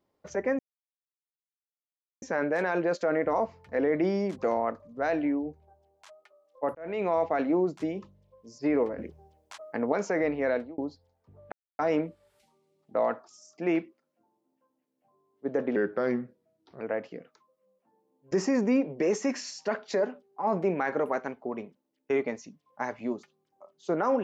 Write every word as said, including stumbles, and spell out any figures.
seconds, and then I'll just turn it off. L E D dot value. For turning off, I'll use the zero value, and once again here I'll use time dot sleep with the delay time. I'll write here. This is the basic structure of the MicroPython coding. Here you can see I have used. So now